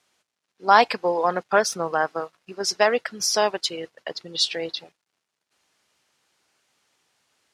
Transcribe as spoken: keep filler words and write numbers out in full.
Likeable on a personal level, he was a very conservative administrator.